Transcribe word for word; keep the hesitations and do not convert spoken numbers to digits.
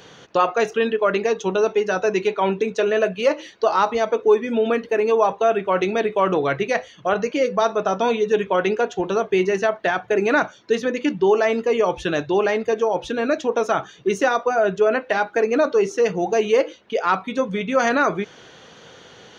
तो आपका screen recording का छोटा सा पेज आता है, देखिए काउंटिंग चलने लगी है। तो आप यहाँ पे कोई भी मूवमेंट करेंगे वो आपका रिकॉर्डिंग में रिकॉर्ड होगा, ठीक है। और देखिए एक बात बताता हूँ, ये जो रिकॉर्डिंग का छोटा सा पेज है इसे आप टैप करेंगे ना, तो इसमें देखिए दो लाइन का ये ऑप्शन है, दो लाइन का जो ऑप्शन है ना छोटा सा, इसे आप जो है ना टैप करेंगे ना, तो इससे होगा ये कि आपकी जो वीडियो है ना